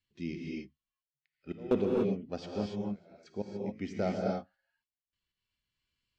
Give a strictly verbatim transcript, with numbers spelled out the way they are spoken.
ότι λόγω των βασικών χαρακτηριστικών η πίστα